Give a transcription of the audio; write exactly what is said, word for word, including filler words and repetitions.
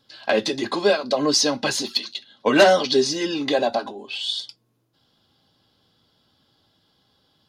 a été découverte dans l'océan Pacifique, au large des îles Galápagos.